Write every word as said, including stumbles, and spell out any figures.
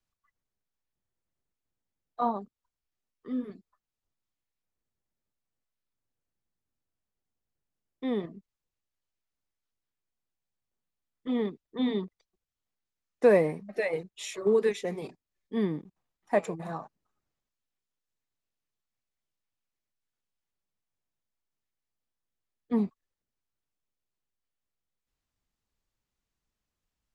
哦，嗯嗯嗯嗯，对对，食物对身体，嗯，太重要了。嗯。